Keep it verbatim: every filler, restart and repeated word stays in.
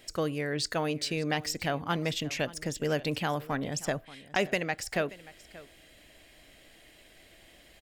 school years going to Mexico on mission trips because we lived in California. So I've been to Mexico